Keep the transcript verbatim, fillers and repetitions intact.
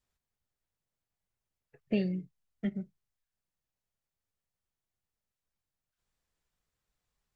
Sim. Uhum.